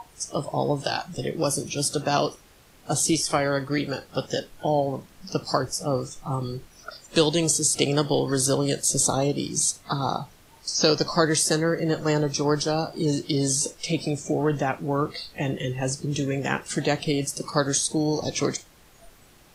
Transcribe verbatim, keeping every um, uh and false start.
of all of that, that it wasn't just about a ceasefire agreement, but that all the parts of um, building sustainable, resilient societies. Uh, so the Carter Center in Atlanta, Georgia is, is taking forward that work and, and has been doing that for decades. The Carter School at George